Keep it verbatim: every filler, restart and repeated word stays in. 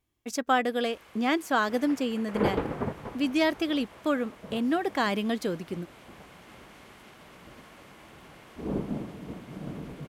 കാഴ്ചപ്പാടുകളെ ഞാൻ സ്വാഗതം ചെയ്യുന്നതിനാൽ വിദ്യാർത്ഥികൾ ഇപ്പോഴും എന്നോട് കാര്യങ്ങൾ ചോദിക്കുന്നു.